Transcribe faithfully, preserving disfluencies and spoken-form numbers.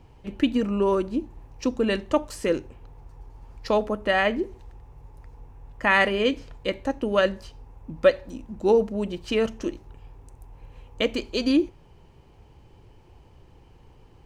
pijirlooji cukalel toksel cowpotaji kareji e tatuwalji baɗɗi goobuji ceertuɗi ete iɗi